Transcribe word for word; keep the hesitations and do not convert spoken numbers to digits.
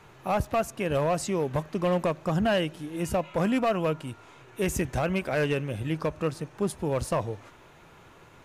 आसपास के रहवासियों भक्तगणों का कहना है कि ऐसा पहली बार हुआ कि ऐसे धार्मिक आयोजन में हेलीकॉप्टर से पुष्प वर्षा हो।